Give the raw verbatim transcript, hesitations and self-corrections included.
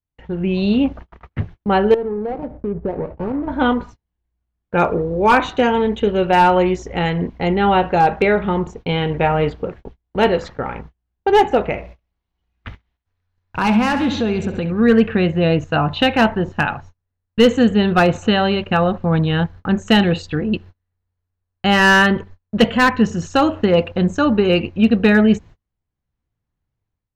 my little lettuce seeds that were on the humps got washed down into the valleys, and, and now I've got bare humps and valleys with lettuce growing. But that's okay. I have to show you something really crazy I saw. Check out this house. This is in Visalia, California, on Center Street. And the cactus is so thick and so big, you could barely see